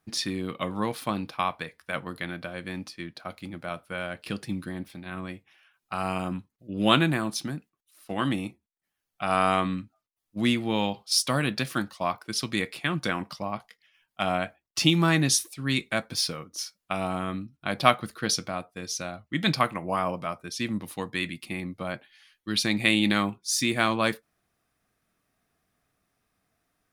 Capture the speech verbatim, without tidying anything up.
to a real fun topic that we're going to dive into, talking about the Kill Team Grand Finale. Um, one announcement for me. Um, we will start a different clock. This will be a countdown clock. Uh, T minus three episodes. Um, I talked with Chris about this. Uh, we've been talking a while about this, even before baby came, but we were saying, hey, you know, see how life